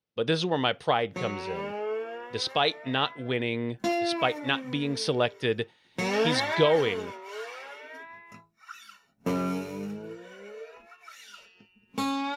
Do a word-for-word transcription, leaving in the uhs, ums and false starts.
But this is where my pride comes in. Despite not winning, despite not being selected, he's going.